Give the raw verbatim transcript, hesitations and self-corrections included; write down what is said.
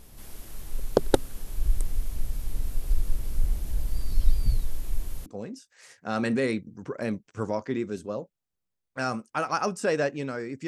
Points, um, and very and provocative as well. Um, I, I would say that, you know, if you